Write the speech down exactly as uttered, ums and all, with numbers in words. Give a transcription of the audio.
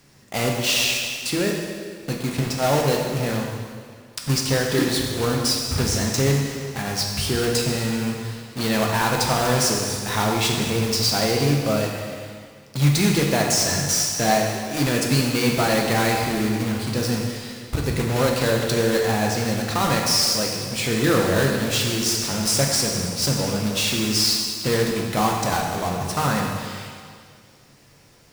edge to it. Like, you can tell that, you know, these characters weren't presented as Puritan, you know, avatars of how we should behave in society, but you do get that sense that, you know, it's being made by a guy who, you know, he doesn't put the Gamora character as, you know, in the comics, like, I'm sure you're aware, you know, she's kind of a sex symbol. I mean, she's there to be gawked at a lot of the time.